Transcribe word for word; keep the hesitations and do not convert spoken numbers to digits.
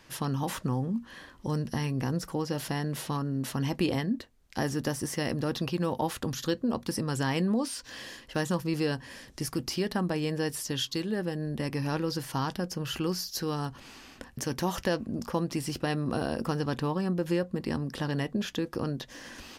von Hoffnung und ein ganz großer Fan von, von Happy End. Also das ist ja im deutschen Kino oft umstritten, ob das immer sein muss. Ich weiß noch, wie wir diskutiert haben bei Jenseits der Stille, wenn der gehörlose Vater zum Schluss zur, zur Tochter kommt, die sich beim äh, Konservatorium bewirbt mit ihrem Klarinettenstück und